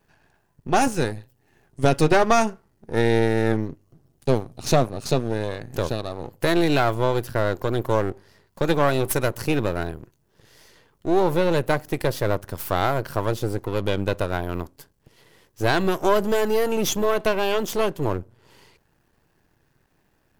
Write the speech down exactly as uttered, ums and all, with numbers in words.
מה זה? ואתה יודע מה? טוב, עכשיו, עכשיו אפשר לעבור. תן לי לעבור איתך, קודם כל, קודם כל אני רוצה להתחיל ברעיון. הוא עובר לטקטיקה של התקפה, רק חבל שזה קורה בעמדת הרעיונות. זה היה מאוד מעניין לשמוע את הרעיון שלו אתמול.